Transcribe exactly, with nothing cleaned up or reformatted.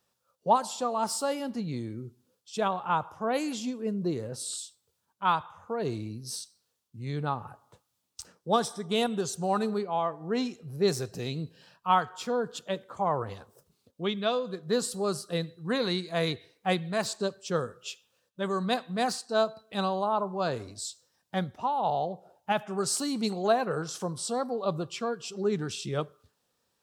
What shall I say unto you? Shall I praise you in this? I praise you not. Once again this morning we are revisiting our church at Corinth. We know that this was a, really a, a messed up church. They were me- messed up in a lot of ways. And Paul, after receiving letters from several of the church leadership,